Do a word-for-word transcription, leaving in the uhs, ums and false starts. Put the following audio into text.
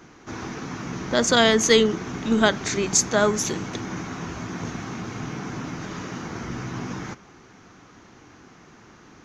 That's why I say you had reached thousand.